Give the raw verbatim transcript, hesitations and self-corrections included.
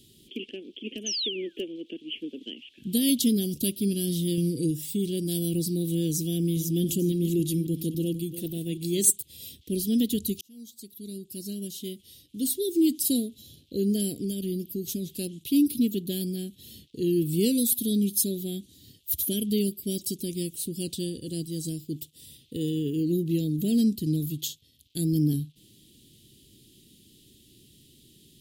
Kilka, kilkanaście minut temu dotarliśmy do Gdańska. Dajcie nam w takim razie chwilę na rozmowę z wami, zmęczonymi ludźmi, bo to drogi kawałek jest, porozmawiać o tej książce, która ukazała się dosłownie co na, na rynku. Książka pięknie wydana, wielostronicowa, w twardej okładce, tak jak słuchacze Radia Zachód y, lubią. Walentynowicz Anna.